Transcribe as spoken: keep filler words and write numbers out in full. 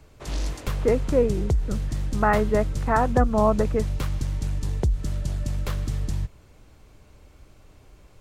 Que que é isso? Mas é cada moda que